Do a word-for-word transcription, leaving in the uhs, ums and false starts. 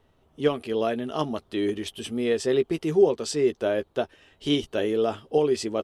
jonkinlainen ammattiyhdistysmies, eli piti huolta siitä, että hiihtäjillä olisivat